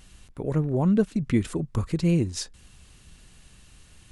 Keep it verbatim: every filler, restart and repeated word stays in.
But what a wonderfully beautiful book it is.